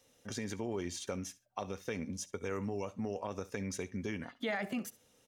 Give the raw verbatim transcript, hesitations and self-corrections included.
magazines have always done other things, but there are more more other things they can do now. Yeah, I think